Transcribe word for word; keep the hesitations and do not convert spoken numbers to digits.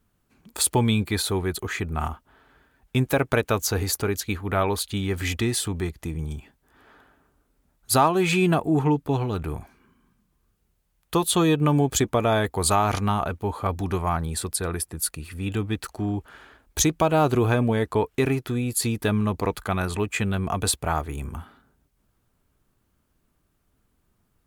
Vzpomínky jsou věc ošidná. Interpretace historických událostí je vždy subjektivní. Záleží na úhlu pohledu. To, co jednomu připadá jako zářná epocha budování socialistických výdobytků, připadá druhému jako iritující temno protkané zločinem a bezprávím.